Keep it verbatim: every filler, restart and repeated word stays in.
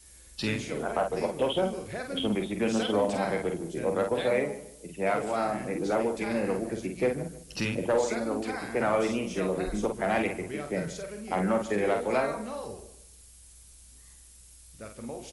Sí. La parte costosa, eso en principio no se lo vamos a repercutir. Otra cosa es ese agua, el agua que viene de los buques cisterna. Sí. Esta agua que viene de los buques cisterna va a venir de los distintos canales que existen al norte de la colada.